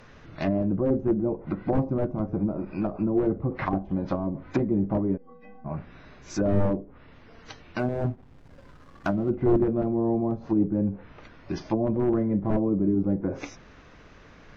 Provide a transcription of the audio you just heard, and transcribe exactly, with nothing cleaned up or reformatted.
And the Braves did no, the Boston Red Sox have no, no, nowhere to put Kotchman, so I'm thinking he's probably on. So, uh, another trade deadline where Omar sleeping. His phone will ringing probably, but he was like this.